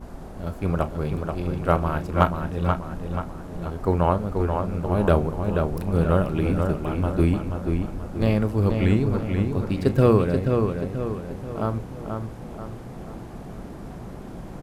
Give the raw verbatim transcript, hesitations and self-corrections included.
khi mà đọc về những cái drama trên mạng trên mạng trên mạng cái câu nói mà câu nói nói đầu nói đầu những người nói đạo lý nói đạo lý ma túy ma túy nghe nó vừa hợp lý hợp lý có tí chất thơ ở đấy thơ ở đấy